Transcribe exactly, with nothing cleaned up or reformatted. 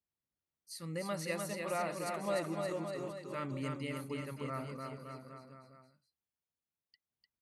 Son demasiadas temporadas, es como de Good Doctor, también tiene full temporada.